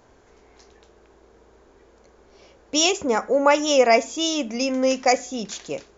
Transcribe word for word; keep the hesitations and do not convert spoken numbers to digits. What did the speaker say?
песня у моей россии длинные косички